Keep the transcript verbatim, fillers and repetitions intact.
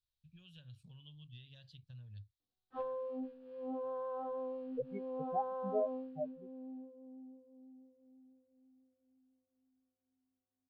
Yapıyoruz yani, sorunu bu diye, gerçekten öyle.